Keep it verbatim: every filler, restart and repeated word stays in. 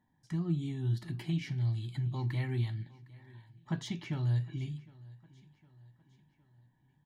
Still used occasionally in Bulgarian, particularly